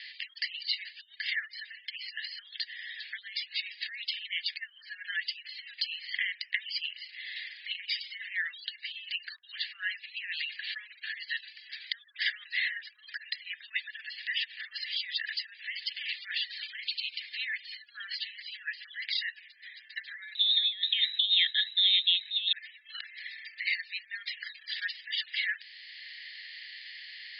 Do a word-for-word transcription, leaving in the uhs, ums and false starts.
guilty to four counts of indecent assault relating to three teenage girls in the nineteen seventies and eighties. The eighty-seven-year-old appeared in court five years from prison. Donald Trump has welcomed the appointment of a special prosecutor to investigate Russia's alleged interference in last year's U S election. The probe there have been mounting calls for a special counsel.